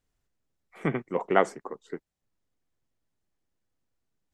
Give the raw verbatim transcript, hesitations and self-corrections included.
Los clásicos, sí.